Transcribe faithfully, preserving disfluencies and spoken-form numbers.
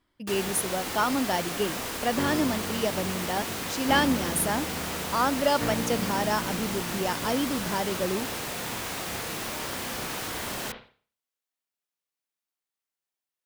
ಗೇರಿಸುವ ಕಾಮಗಾರಿಗೆ ಪ್ರಧಾನಮಂತ್ರಿಯವರಿಂದ ಶಿಲಾನ್ಯಾಸ, ಆಗ್ರಾ ಪಂಚಧಾರಾ ಅಭಿವೃದ್ಧಿಯ ಐದು ಧಾರೆಗಳು